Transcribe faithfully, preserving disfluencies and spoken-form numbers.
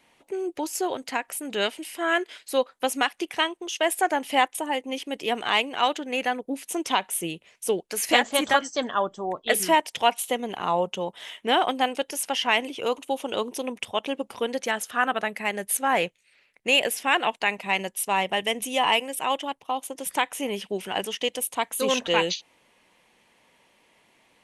Busse und Taxen dürfen fahren. So, was macht die Krankenschwester? Dann fährt sie halt nicht mit ihrem eigenen Auto. Nee, dann ruft sie ein Taxi. So, das fährt sie dann. Es fährt trotzdem ein Auto. Es fährt trotzdem ein Auto. Ne? Und dann wird es wahrscheinlich irgendwo von irgendeinem so Trottel begründet, ja, es fahren aber dann keine zwei. Nee, es fahren auch dann keine zwei, weil wenn sie ihr eigenes Auto hat, braucht sie das Taxi nicht rufen. Also steht das Taxi So ein still. Quatsch.